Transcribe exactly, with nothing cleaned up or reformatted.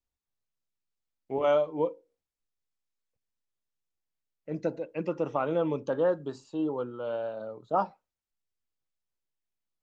و... و... انت ت... انت ترفع لنا المنتجات بالسي وال صح.